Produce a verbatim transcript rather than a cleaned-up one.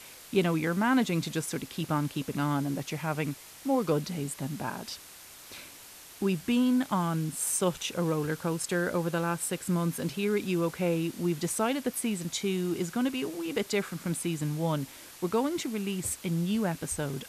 you know, you're managing to just sort of keep on keeping on and that you're having more good days than bad. We've been on such a roller coaster over the last six months, and here at U OK, we've decided that season two is going to be a wee bit different from season one. We're going to release a new episode